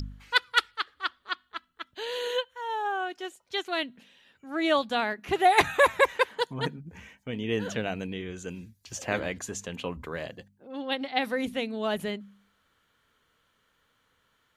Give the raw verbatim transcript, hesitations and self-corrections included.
oh, just just went real dark there. when, when you didn't turn on the news and just have existential dread. When everything wasn't